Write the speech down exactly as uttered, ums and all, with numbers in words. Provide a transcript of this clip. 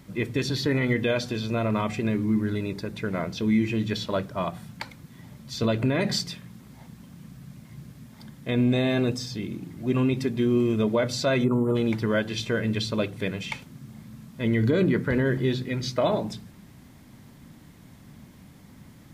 If this is sitting on your desk, this is not an option that we really need to turn on. So we usually just select off. Select next. And then let's see, we don't need to do the website. You don't really need to register, and just select finish. And you're good. Your printer is installed.